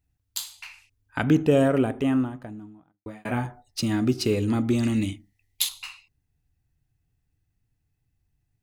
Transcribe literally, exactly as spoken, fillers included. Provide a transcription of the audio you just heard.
Abitero latin-na ka nongo agwera ceng abicel ma bino ni.